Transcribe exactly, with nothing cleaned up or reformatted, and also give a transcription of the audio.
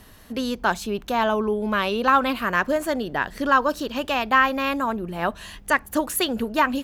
ดีต่อชีวิตแกเรารู้ไหมเราในฐานะเพื่อนสนิทอะคือเราก็คิดให้แกได้แน่นอนอยู่แล้วจากทุกสิ่งทุกอย่างที่